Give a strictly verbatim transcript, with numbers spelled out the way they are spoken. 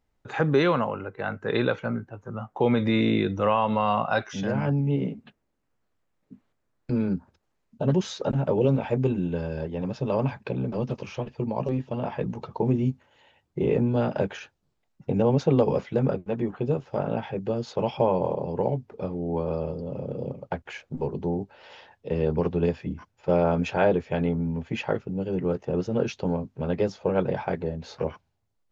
بتحب ايه وانا اقول لك؟ يعني انت ايه الافلام اللي انت بتحبها؟ كوميدي، دراما، اكشن؟ يعني امم انا بص، انا اولا احب ال يعني مثلا لو انا هتكلم، لو انت ترشح لي فيلم عربي فانا احبه ككوميدي يا اما اكشن. انما مثلا لو افلام اجنبي وكده فانا احبها الصراحه رعب او آه، اكشن برضو. آه، برضو ليا فيه، فمش عارف يعني، مفيش حاجه في دماغي دلوقتي يعني، بس انا قشطه، ما ما انا جاهز اتفرج على اي حاجه يعني الصراحه.